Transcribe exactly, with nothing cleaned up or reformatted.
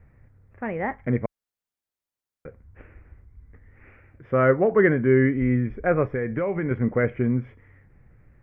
Funny that. And if I So what we're going to do is, as I said, delve into some questions.